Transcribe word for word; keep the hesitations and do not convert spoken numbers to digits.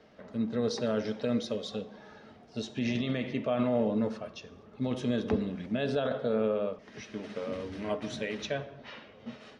Când trebuie să ajutăm sau să, să sprijinim echipa, nu, nu facem. Mulțumesc domnului Mezar că știu că m-a adus aici.